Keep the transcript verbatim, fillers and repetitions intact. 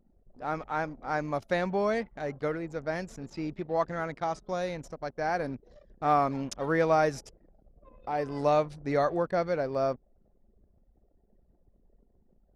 I'm I'm I'm a fanboy. I go to these events and see people walking around in cosplay and stuff like that, and um, I realized I love the artwork of it. I love